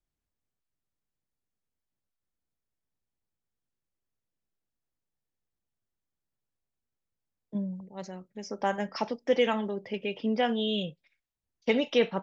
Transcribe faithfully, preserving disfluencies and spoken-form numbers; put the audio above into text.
음, 맞아. 그래서 나는 가족들이랑도 되게 굉장히 재밌게